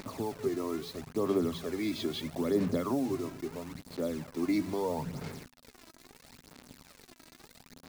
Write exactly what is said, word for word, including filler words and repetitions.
pero el sector de los servicios y cuarenta rubros que moviliza el turismo